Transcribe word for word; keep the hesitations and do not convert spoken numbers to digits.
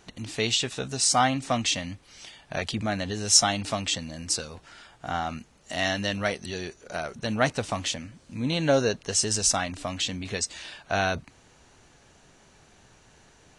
in phase shift of the sine function. Uh, keep in mind that is a sine function, and so um, and then write the uh, then write the function. We need to know that this is a sine function because uh,